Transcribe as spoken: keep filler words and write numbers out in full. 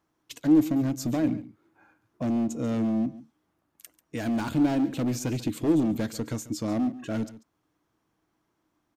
angefangen hat zu weinen. Und ähm, ja, im Nachhinein, glaube ich, ist er richtig froh, so einen Werkzeugkasten zu haben. Klar,